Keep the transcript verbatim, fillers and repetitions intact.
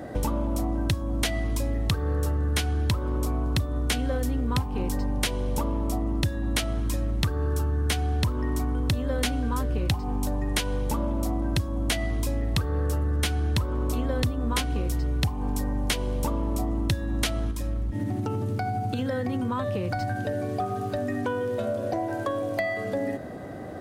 E-learning market. E-learning market. E-learning market. E-learning market.